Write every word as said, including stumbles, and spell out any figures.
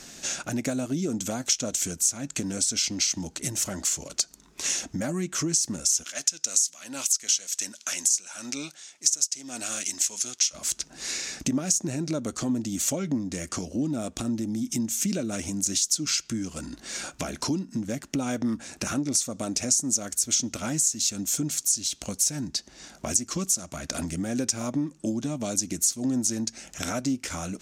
Eine Galerie und Werkstatt für zeitgenössischen Schmuck in Frankfurt. Merry Christmas, rettet das Weihnachtsgeschäft den Einzelhandel, ist das Thema in H A-Info Wirtschaft. Die meisten Händler bekommen die Folgen der Corona-Pandemie in vielerlei Hinsicht zu spüren. Weil Kunden wegbleiben, der Handelsverband Hessen sagt zwischen dreißig und fünfzig Prozent, weil sie Kurzarbeit angemeldet haben oder weil sie gezwungen sind, radikal